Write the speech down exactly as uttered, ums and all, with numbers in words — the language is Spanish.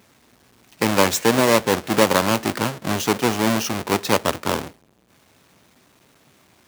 En la escena de apertura dramática, nosotros vemos un coche aparcado.